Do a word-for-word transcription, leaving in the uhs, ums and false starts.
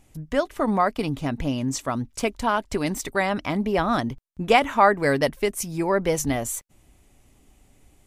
Built for marketing campaigns from TikTok to Instagram and beyond. Get hardware that fits your business.